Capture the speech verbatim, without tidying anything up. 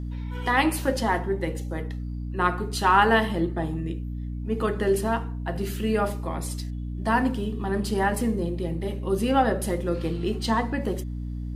Thanks for chat with expert నాకు చాలా help అయింది. మీకు తెలుసా, అది ఫ్రీ ఆఫ్ కాస్ట్. దానికి మనం చేయాల్సింది ఏంటి అంటే ఒజీవా వెబ్సైట్లోకి వెళ్ళి చాట్ విత్ ఎక్స్పర్ట్